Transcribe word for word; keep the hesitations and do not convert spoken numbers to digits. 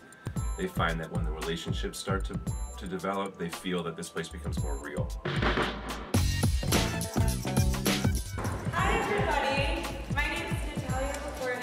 They find that when the relationships start to, to develop, they feel that this place becomes more real. Hi everybody, my name is Natalia Laporte,